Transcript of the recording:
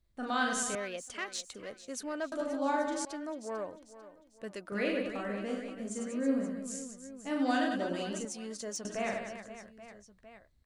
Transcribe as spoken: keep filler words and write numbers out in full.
The monastery attached to it is one of the largest in the world, but the greater part of it is in ruins, and one of the wings is used as a barrack.